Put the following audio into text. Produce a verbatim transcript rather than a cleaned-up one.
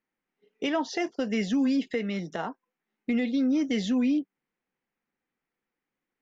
est l'ancêtre des Zooiifemelda, une lignée des Zooiopodioidea.